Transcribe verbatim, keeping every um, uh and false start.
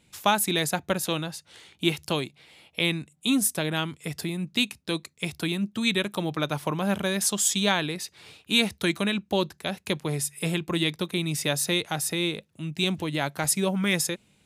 fácil a esas personas y estoy en Instagram, estoy en TikTok, estoy en Twitter como plataformas de redes sociales y estoy con el podcast, que pues es el proyecto que inicié hace, hace un tiempo ya, casi dos meses.